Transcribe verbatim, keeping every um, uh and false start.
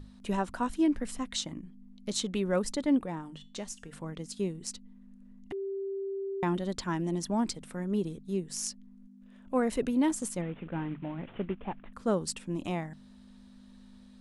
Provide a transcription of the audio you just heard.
To have coffee in perfection, it should be roasted and ground just before it is used, ground at a time than is wanted for immediate use. Or if it be necessary to grind more, it should be kept closed from the air.